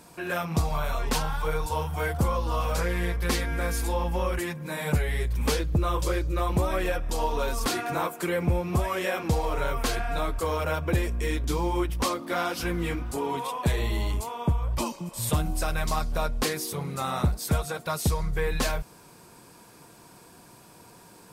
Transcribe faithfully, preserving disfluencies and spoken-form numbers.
Ля моя, лови, лови колорит, рідне слово, рідний ритм. Видно, видно моє поле, з вікна в Криму моє море. Видно кораблі ідуть, покажем їм путь, ей. Сонця нема, та ти сумна, сльози та сум біля